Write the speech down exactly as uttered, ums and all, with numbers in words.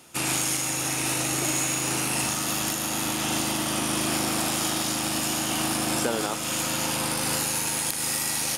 Is that enough?